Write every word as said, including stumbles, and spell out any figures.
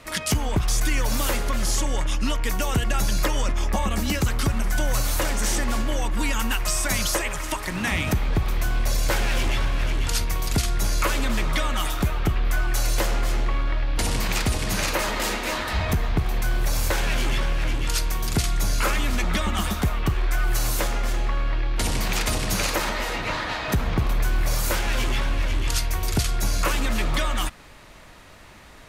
Couture, steal money from the sewer. Look at all that I've endured. All them years I couldn't afford. Friends that's in the morgue, we are not the same. Say the fucking name. I am the gunner. I am the gunner. I am the gunner.